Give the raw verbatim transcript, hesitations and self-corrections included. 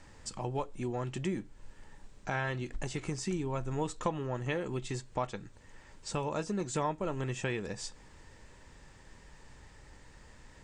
or what you want to do. And you, as you can see, you have the most common one here, which is button. So as an example, I'm going to show you this.